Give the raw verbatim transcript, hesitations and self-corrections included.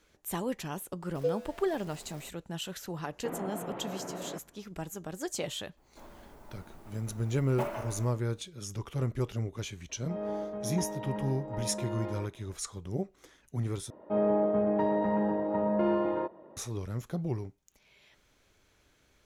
cały czas ogromną popularnością wśród naszych słuchaczy, co nas oczywiście wszystkich bardzo, bardzo cieszy. Tak, więc będziemy rozmawiać z doktorem Piotrem Łukasiewiczem z Instytutu Bliskiego i Dalekiego Wschodu Uniwersytetu ambasadorem w Kabulu.